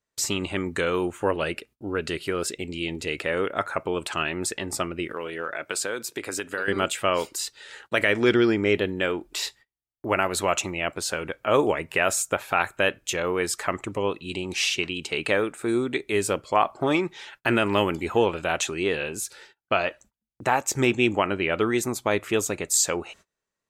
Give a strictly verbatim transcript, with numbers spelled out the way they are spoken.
seen him go for like ridiculous Indian takeout a couple of times in some of the earlier episodes, because it very much felt like I literally made a note when I was watching the episode. Oh, I guess the fact that Joe is comfortable eating shitty takeout food is a plot point. And then lo and behold, it actually is. But that's maybe one of the other reasons why it feels like it's so